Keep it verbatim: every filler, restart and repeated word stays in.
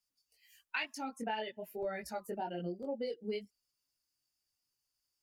I've talked about it before. I talked about it a little bit with